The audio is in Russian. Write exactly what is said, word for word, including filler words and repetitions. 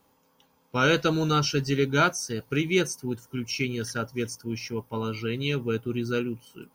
Поэтому наша делегация приветствует включение соответствующего положения в эту резолюцию.